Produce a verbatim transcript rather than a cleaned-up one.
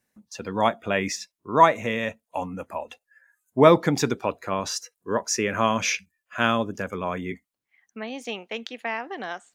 to the right place, right here on the pod. Welcome to the podcast, Roxy and Harsh. How the devil are you? Amazing. Thank you for having us.